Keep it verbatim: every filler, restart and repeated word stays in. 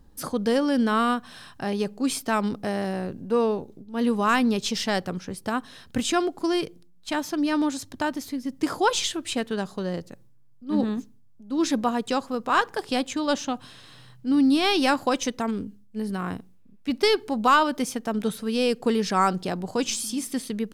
сходили на е, якусь там е, до малювання чи ще там щось. Та? Причому, коли часом я можу спитати своїх дітей, ти хочеш взагалі туди ходити? Ну, угу. В дуже багатьох випадках я чула, що ну ні, я хочу там, не знаю, піти побавитися там до своєї коліжанки, або хочу сісти собі